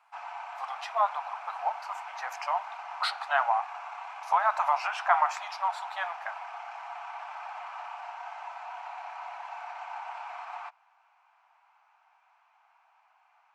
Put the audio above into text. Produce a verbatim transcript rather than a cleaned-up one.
Wróciła do grupy chłopców i dziewcząt, krzyknęła: twoja towarzyszka ma śliczną sukienkę.